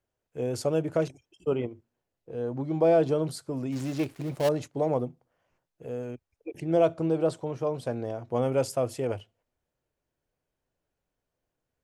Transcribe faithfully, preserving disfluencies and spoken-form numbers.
Ee, sana birkaç bir şey sorayım. Ee, bugün bayağı canım sıkıldı. İzleyecek film falan hiç bulamadım. Ee, Filmler hakkında biraz konuşalım seninle ya. Bana biraz tavsiye ver.